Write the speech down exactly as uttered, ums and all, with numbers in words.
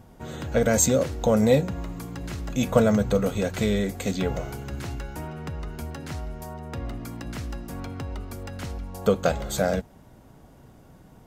Agradecido con él y con la metodología que, que llevo. Total, o sea,